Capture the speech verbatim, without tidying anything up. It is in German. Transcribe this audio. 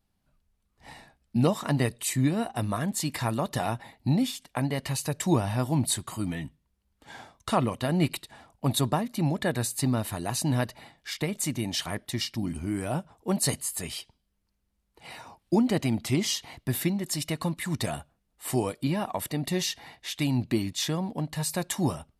Noch an der Tür ermahnt sie Carlotta, nicht an der Tastatur herumzukrümeln. Carlotta nickt, und sobald die Mutter das Zimmer verlassen hat, stellt sie den Schreibtischstuhl höher und setzt sich. Unter dem Tisch befindet sich der Computer. Vor ihr auf dem Tisch stehen Bildschirm und Tastatur.